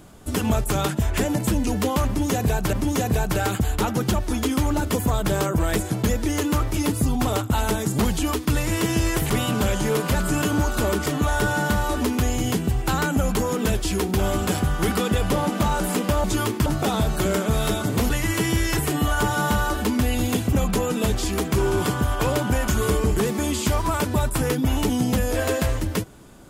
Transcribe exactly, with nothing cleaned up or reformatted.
The matter, anything you want, me I got that, me I got that. I go chop for you like a father rice. Baby, look into my eyes. Would you please be now? You get to remote control me. I no go let you wander. We go the bump out to bump you back, girl. Please love me, no go let you go. Oh baby, baby, show my butt to me, yeah.